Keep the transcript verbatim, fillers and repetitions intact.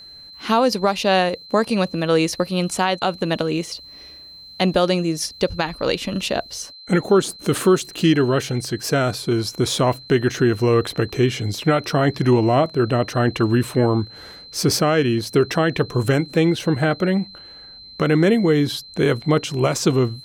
How is Russia working with the Middle East, working inside of the Middle East, and building these diplomatic relationships? And of course, the first key to Russian success is the soft bigotry of low expectations. They're not trying to do a lot. They're not trying to reform societies. They're trying to prevent things from happening. But in many ways, they have much less of a